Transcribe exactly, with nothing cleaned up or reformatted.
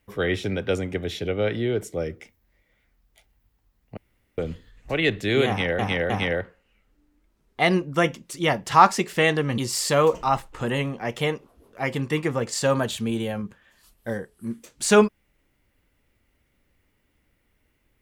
corporation that doesn't give a shit about you, it's like, what are you doing yeah, here, yeah, here, yeah. here? And like, yeah, toxic fandom is so off-putting. I can't, I can think of like so much medium or so